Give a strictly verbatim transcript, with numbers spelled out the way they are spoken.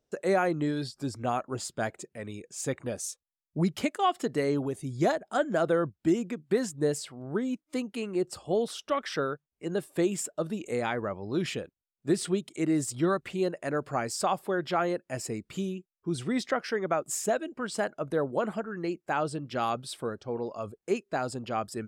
The A I news does not respect any sickness. We kick off today with yet another big business rethinking its whole structure in the face of the A I revolution. This week, it is European enterprise software giant S A P, who's restructuring about seven percent of their one hundred eight thousand jobs for a total of eight thousand jobs in